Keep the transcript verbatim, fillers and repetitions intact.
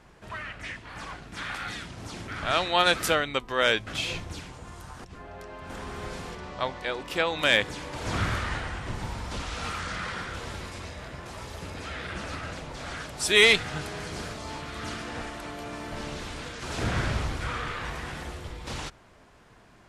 I don't want to turn the bridge. Oh, it'll kill me. See?